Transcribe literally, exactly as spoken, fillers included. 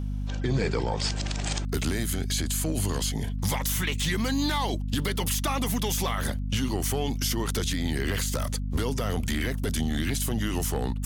in Nederland. Het leven zit vol verrassingen. Wat flik je me nou? Je bent op staande voet ontslagen. Eurofoon zorgt dat je in je recht staat. Bel daarom direct met een jurist van Eurofoon